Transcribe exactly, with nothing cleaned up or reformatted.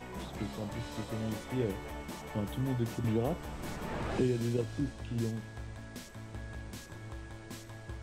parce que c'est un peu ce qui est connu ici, euh, enfin, tout le monde écoute du rap, et il y a des artistes qui ont